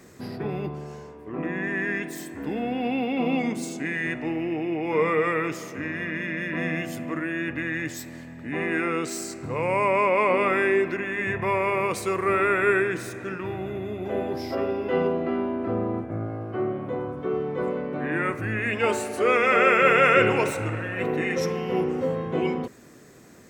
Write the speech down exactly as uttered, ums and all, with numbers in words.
Reis Glusciu, wir vinhas celos gritišu, und